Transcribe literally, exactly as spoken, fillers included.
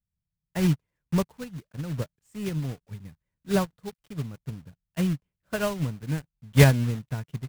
ꯑꯩ ꯃꯈꯣꯏꯒꯤ ꯑꯅꯧꯕ ꯁꯤ ꯑꯦꯝ ꯑꯣ ꯑꯣꯏꯅ ꯂꯥꯎꯊꯣꯛꯈꯤꯕ ꯃꯇꯨꯡꯗ ꯑꯩ ꯍꯔꯥꯎꯃꯟꯗꯅ ꯒ꯭ꯌꯥꯟ ꯃꯦꯟ ꯇꯥꯈꯤꯗꯦ꯫